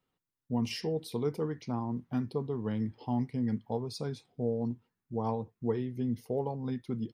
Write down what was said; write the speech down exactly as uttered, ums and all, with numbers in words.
One short solitary clown entered the ring honking an oversized horn while waving forlornly to the